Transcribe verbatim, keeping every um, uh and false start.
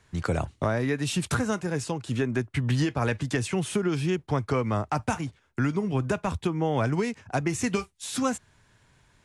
Nicolas. Ouais, il y a des chiffres très intéressants qui viennent d'être publiés par l'application se loger point com. À Paris, le nombre d'appartements à louer a baissé de soixante